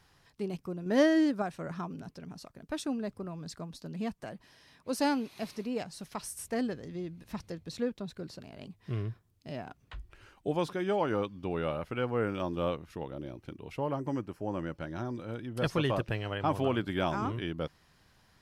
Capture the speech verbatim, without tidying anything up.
din ekonomi, varför du har hamnat i de här sakerna. Personliga ekonomiska omständigheter. Och sen efter det så fastställer vi, vi fattar ett beslut om skuldsanering. Mm. Eh. Och vad ska jag då göra? För det var ju den andra frågan egentligen då. Charles, han kommer inte få några mer pengar. Han, i jag får lite fall, pengar varje månad. Han får lite grann ja. i bättre.